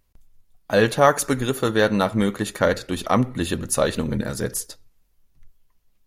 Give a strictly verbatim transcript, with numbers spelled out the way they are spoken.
Alltagsbegriffe werden nach Möglichkeit durch amtliche Bezeichnungen ersetzt.